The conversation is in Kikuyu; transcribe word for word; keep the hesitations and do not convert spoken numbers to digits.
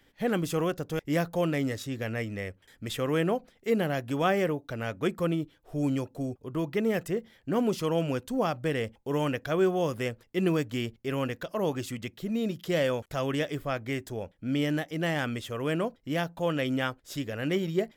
Hena mĩcoro ĩtatũ ya kona inya ciganaine. Mĩcoro ĩno ĩna rangi wa yellow kana ngoikoni hunyũku. Ũndũ ũngĩ nĩ atĩ no mũcoro ũmwe tu wa mbere ũroneka wĩ wothe, ĩno ĩngĩ ĩroneka oro gĩcunjĩ kĩnini kĩayo ta ũrĩa ĩbangĩtwo. Mĩena ĩna ya mĩcoro ĩno ya kona inya cigananĩirie